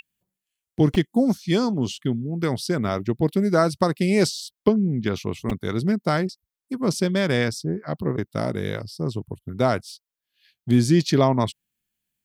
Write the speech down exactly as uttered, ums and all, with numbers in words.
porque confiamos que o mundo é um cenário de oportunidades para quem expande as suas fronteiras mentais e você merece aproveitar essas oportunidades. Visite lá o nosso